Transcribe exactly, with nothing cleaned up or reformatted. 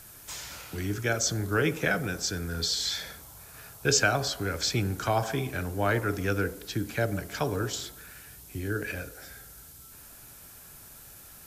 We've got some gray cabinets in this, this house. We have seen coffee and white are the other two cabinet colors here at